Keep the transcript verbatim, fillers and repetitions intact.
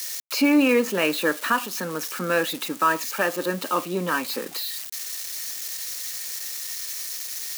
Two years later, Patterson was promoted to Vice President of United.